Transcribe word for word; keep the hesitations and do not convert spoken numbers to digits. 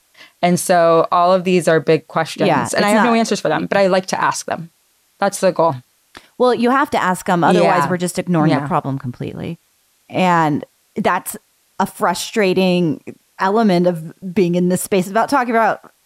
And so all of these are big questions. Yeah, and I have not, no answers for them, but I like to ask them. That's the goal. Well, you have to ask them. Otherwise, yeah. we're just ignoring yeah. the problem completely. And that's a frustrating element of being in this space about talking about